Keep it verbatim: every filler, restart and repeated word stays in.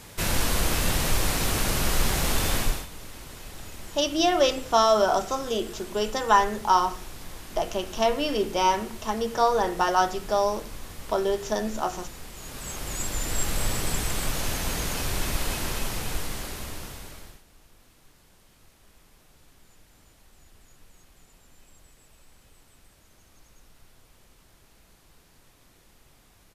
Heavier rainfall will also lead to greater runoff that can carry with them chemical and biological pollutants or